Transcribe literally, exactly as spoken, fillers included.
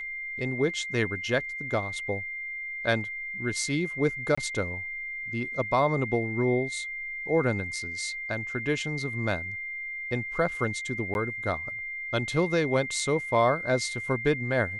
in which they reject the gospel and receive with gusto the abominable rules, ordinances, and traditions of men, in preference to the word of God, until they went so far as to forbid marriage,